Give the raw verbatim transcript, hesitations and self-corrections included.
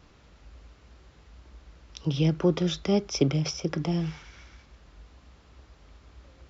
я буду ждать тебя всегда